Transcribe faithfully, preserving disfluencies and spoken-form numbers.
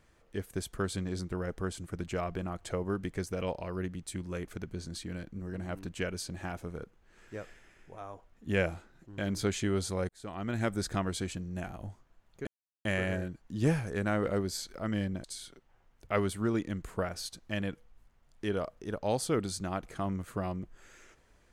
if this person isn't the right person for the job in October, because that'll already be too late for the business unit and we're going to have mm-hmm. to jettison half of it. Yep. Wow. Yeah. Mm-hmm. And so she was like, so I'm going to have this conversation now. Good. And yeah. And I, I was, I mean, I was really impressed. And it, it, uh, it also does not come from